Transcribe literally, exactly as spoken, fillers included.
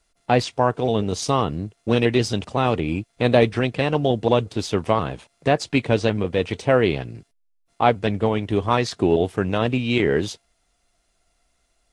I sparkle in the sun when it isn't cloudy, and I drink animal blood to survive. That's because I'm a vegetarian. I've been going to high school for ninety years.